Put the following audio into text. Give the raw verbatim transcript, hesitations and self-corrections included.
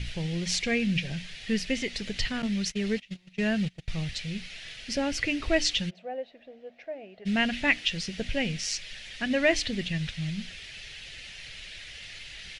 Paul, a stranger, whose visit to the town was the original germ of the party, was asking questions relative to the trade and manufactures of the place, and the rest of the gentlemen,